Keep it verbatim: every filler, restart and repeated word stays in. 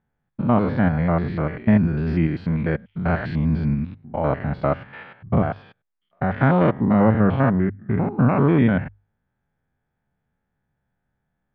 not necessarily obviously like end the disease and get vaccines and all that kind of stuff. But I kind of like my wife or we, we're not really in a